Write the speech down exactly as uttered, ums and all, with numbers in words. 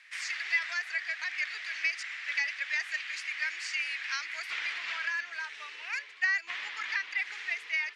Și dumneavoastră că am pierdut un meci pe care trebuia să-l câștigăm și am fost un pic cu moralul la pământ, dar mă bucur că am trecut peste